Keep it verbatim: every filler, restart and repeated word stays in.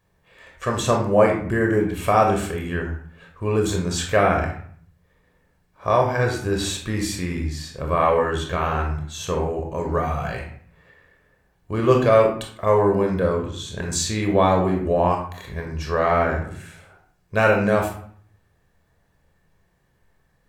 from some white-bearded father figure who lives in the sky. How has this species of ours gone so awry? We look out our windows and see while we walk and drive. Not enough